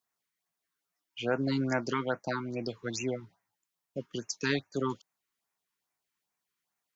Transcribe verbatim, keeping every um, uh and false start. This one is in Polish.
Żadna inna droga tam nie dochodziła, oprócz tej, którą